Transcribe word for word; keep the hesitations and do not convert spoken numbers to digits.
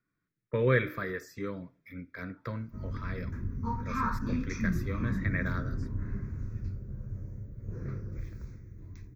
Powell falleció en Canton, Ohio, tras las complicaciones generadas.